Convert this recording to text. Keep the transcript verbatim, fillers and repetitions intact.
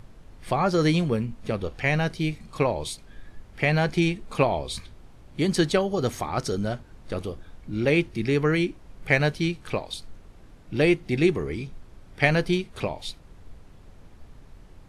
罚则的英文叫做 penalty clause。penalty clause 延迟交货的罚则呢叫做 late delivery penalty clause。late delivery penalty clause。